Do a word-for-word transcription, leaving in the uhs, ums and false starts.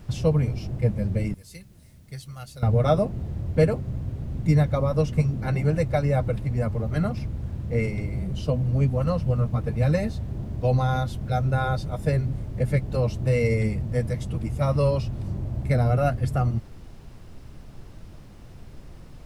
sobrios que el del B I Design, que es más elaborado, pero tiene acabados que a nivel de calidad percibida por lo menos eh, son muy buenos, buenos materiales, gomas blandas, hacen efectos de, de texturizados que la verdad están